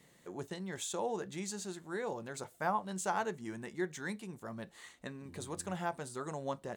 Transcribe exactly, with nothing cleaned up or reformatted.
within your soul that Jesus is real and there's a fountain inside of you and that you're drinking from it. And because what's going to happen is they're going to want that